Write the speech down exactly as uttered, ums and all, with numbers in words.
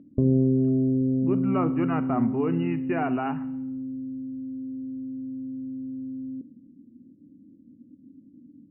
Goodluck Jonathan bụ onye isi ala.